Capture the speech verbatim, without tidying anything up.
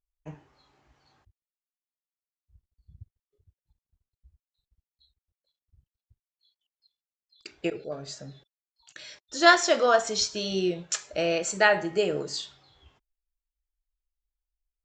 Eu gosto. Tu já chegou a assistir é, Cidade de Deus?